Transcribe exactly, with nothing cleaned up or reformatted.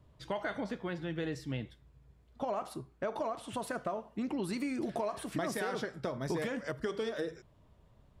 Qual que é a consequência do envelhecimento? Colapso. É o colapso societal. Inclusive o colapso financeiro. Mas você acha... Então, mas é, é porque eu tô... É...